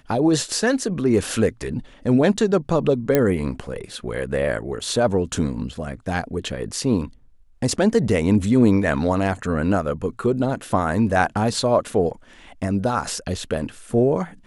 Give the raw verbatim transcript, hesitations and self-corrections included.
I was sensibly afflicted and went to the public burying place, where there were several tombs like that which I had seen. I spent the day in viewing them one after another, but could not find that I sought for, and thus I spent four